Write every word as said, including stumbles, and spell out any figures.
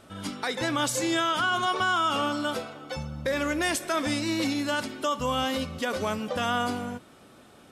Hay demasiada mala, pero en esta vida todo hay que aguantar.